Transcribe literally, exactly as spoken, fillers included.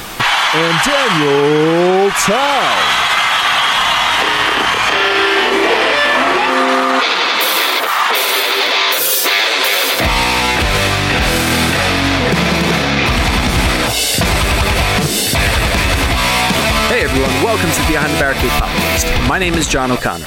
and Daniel Tao. Hey everyone, welcome to the Behind the Barricade podcast. My name is John O'Connor.